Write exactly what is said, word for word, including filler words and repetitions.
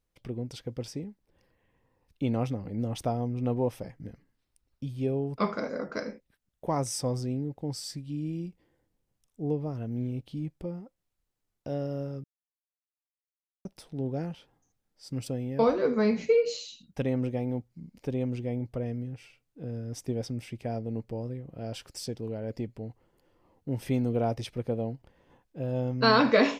de perguntas que apareciam. E nós não, e nós estávamos na boa fé mesmo. E eu, Ok, ok. quase sozinho, consegui levar a minha equipa a quarto lugar, se não estou em erro. Olha, bem fixe. Teríamos ganho, teríamos ganho prémios uh, se tivéssemos ficado no pódio. Acho que o terceiro lugar é tipo um fino grátis para cada um. Um, Ah, ok.